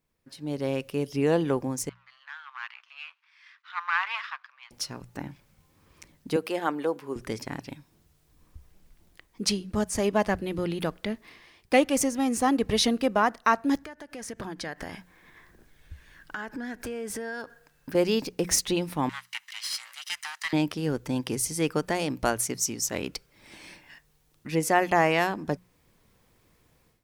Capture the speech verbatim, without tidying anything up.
समाज में रह के रियल लोगों से मिलना हमारे लिए हमारे हक में अच्छा होता है, जो कि हम लोग भूलते जा रहे हैं। जी, बहुत सही बात आपने बोली डॉक्टर। कई केसेस में इंसान डिप्रेशन के बाद आत्महत्या तक कैसे पहुंच जाता है? आत्महत्या is a very extreme form of depression. देखिए, दो तरह के होते हैं केसेस। एक होता है इम्पल्सिव सुसाइड, रिजल्ट आया